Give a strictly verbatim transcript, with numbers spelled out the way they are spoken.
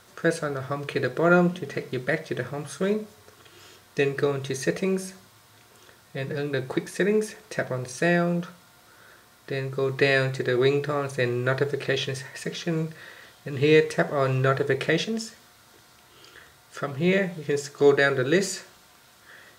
Press on the home key at the bottom to take you back to the home screen. Then go into settings, and under quick settings, tap on sound. Then go down to the ringtones and notifications section, and here tap on notifications. From here you can scroll down the list